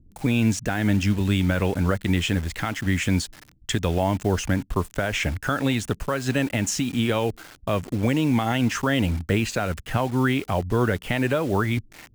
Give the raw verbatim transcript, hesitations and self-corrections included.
Queen's Diamond Jubilee Medal in recognition of his contributions to the law enforcement profession. Currently, he's the president and C E O of Winning Mind Training, based out of Calgary, Alberta, Canada, where he